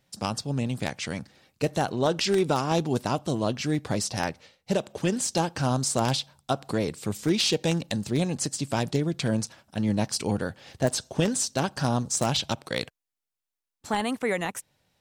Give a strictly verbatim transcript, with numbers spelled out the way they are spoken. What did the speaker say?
Responsible manufacturing. Get that luxury vibe without the luxury price tag. Hit up quince.com slash upgrade for free shipping and three sixty-five day returns on your next order. That's quince.com slash upgrade. Planning for your next...